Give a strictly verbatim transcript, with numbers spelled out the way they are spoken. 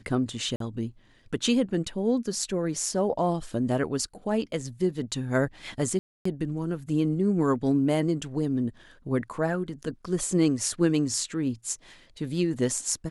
come to Shelby, but she had been told the story so often that it was quite as vivid to her as if it had been one of the innumerable men and women who had crowded the glistening, swimming streets to view this